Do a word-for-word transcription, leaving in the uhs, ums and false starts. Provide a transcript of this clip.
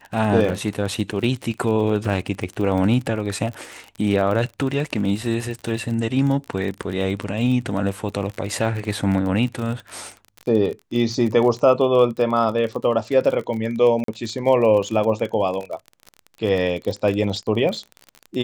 a los Sí. sitios así turísticos, la arquitectura bonita, lo que sea. Y ahora Asturias, que me dices esto de senderismo, pues podría ir por ahí, tomarle foto a los paisajes que son muy bonitos. Sí, y si te gusta todo el tema de fotografía, te recomiendo muchísimo los lagos de Covadonga, que, que está allí en Asturias. Y,